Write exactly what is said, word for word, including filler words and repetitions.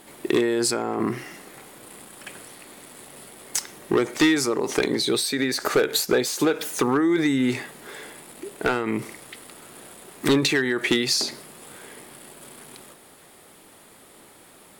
is um, with these little things. You'll see these clips. They slip through the um, interior piece,